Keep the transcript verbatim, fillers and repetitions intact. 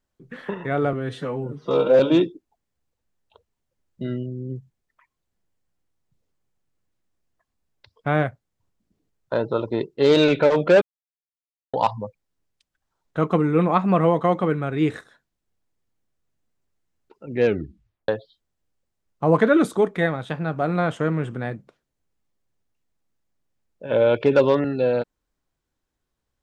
يلا يا باشا قول. سؤالي. مم، ها. عايز اقول لك ايه ايه الكوكب احمر؟ كوكب اللي لونه احمر هو كوكب المريخ. جامد. هو كده السكور كام؟ عشان احنا بقالنا شويه مش بنعد. آه كده اظن.